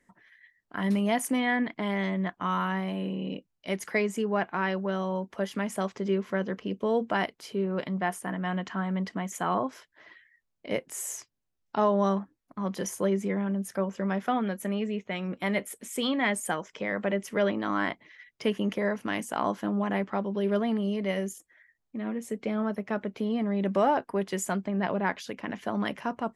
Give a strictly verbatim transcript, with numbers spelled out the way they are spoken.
I'm a yes man, and I it's crazy what I will push myself to do for other people, but to invest that amount of time into myself, it's, oh, well, I'll just lazy around and scroll through my phone. That's an easy thing. And it's seen as self-care, but it's really not taking care of myself. And what I probably really need is, you know, to sit down with a cup of tea and read a book, which is something that would actually kind of fill my cup up